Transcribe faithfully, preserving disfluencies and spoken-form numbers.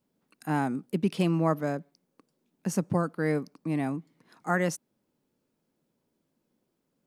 um, it became more of a, a support group, you know, artists